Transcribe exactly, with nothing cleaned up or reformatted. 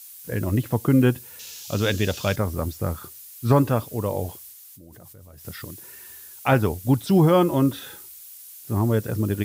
noch nicht verkündet. Also entweder Freitag, Samstag, Sonntag oder auch Montag, wer weiß das schon. Also gut zuhören und so haben wir jetzt erstmal den